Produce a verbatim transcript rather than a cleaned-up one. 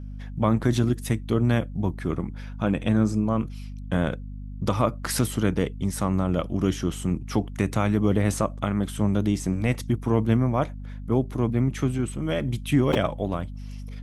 bankacılık sektörüne bakıyorum. Hani en azından e, daha kısa sürede insanlarla uğraşıyorsun. Çok detaylı böyle hesap vermek zorunda değilsin. Net bir problemi var ve o problemi çözüyorsun ve bitiyor ya olay.